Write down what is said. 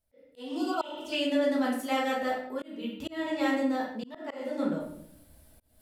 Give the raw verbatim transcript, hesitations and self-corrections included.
എങ്ങനെ വർക്ക് ചെയ്യുന്നുവെന്ന് മനസ്സിലാകാത്ത ഒരു വിഡ്ഢിയാണ് ഞാനെന്ന് നിങ്ങൾ കരുതുന്നുണ്ടോ?